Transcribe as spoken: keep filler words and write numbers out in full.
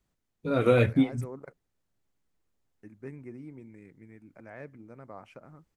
لا ده يعني عايز اكيد. اقول لك، البنج دي من من الالعاب اللي انا بعشقها.